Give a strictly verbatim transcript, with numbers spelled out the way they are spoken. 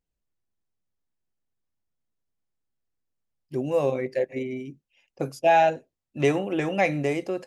Đúng rồi, tại vì thực ra nếu nếu ngành đấy tôi